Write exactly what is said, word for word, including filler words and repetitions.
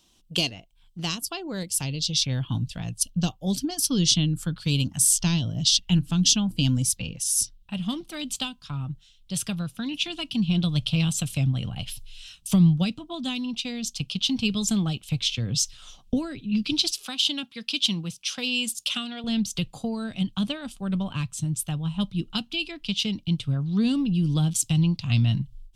Get it. That's why we're excited to share Home Threads, the ultimate solution for creating a stylish and functional family space. At home threads dot com, discover furniture that can handle the chaos of family life. From wipeable dining chairs to kitchen tables and light fixtures. Or you can just freshen up your kitchen with trays, counter lamps, decor, and other affordable accents that will help you update your kitchen into a room you love spending time in.